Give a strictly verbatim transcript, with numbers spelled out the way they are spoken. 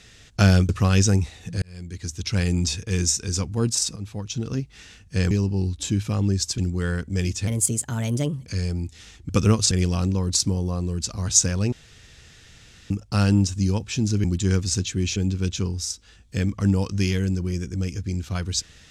Um, surprising um, because the trend is is upwards, unfortunately. Um, available to families to where many tenancies are ending, um, but they're not so many landlords, small landlords are selling. And the options of it, we do have a situation, individuals um, are not there in the way that they might have been five or six.